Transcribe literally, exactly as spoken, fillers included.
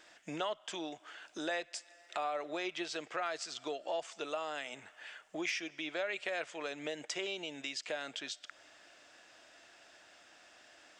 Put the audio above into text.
not to let our wages and prices go off the line. We should be very careful in maintaining these countries